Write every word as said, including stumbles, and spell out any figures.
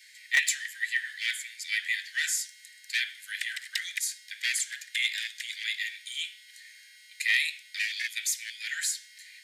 Enter over here your iPhone's I P address, type over here root, the password A L P I N E, okay, uh, all of them small letters.